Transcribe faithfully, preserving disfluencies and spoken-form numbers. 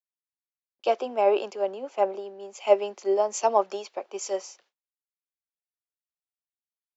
Getting married into a new family means having to learn some of these practices.